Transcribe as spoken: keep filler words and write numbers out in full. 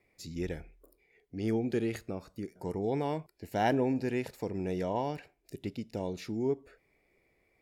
Mehr Unterricht nach Corona, der Fernunterricht vor einem Jahr, der digitale Schub.